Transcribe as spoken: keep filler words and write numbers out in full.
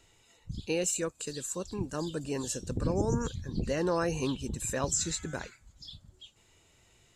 Earst jokje de fuotten, dan begjinne se te brânen en dêrnei hingje de feltsjes derby.